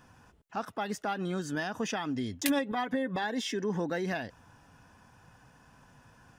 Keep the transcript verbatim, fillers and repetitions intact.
हक पाकिस्तान न्यूज़ में खुश आमदीद। एक बार फिर बारिश शुरू हो गई है।